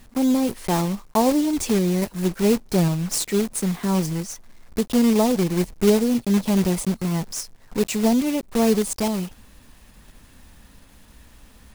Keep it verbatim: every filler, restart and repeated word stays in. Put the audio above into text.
When night fell, all the interior of the great dome, streets and houses, became lighted with brilliant incandescent lamps, which rendered it bright as day.